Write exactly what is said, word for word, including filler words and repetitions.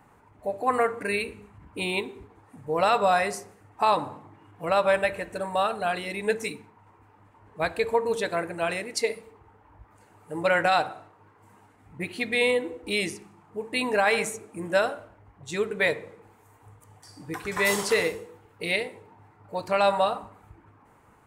Coconut tree in भोळाभाई's farm. भोळाभाईना खेतरमां नाळिયેરી नथी। वाक्य खोटुं छे कारण के नाळिયેરી छे। नंबर अठार भीखीबेन इज पुटिंग राइस इन ध ज्यूट बेग। भीखीबेन छे ए कोथळामां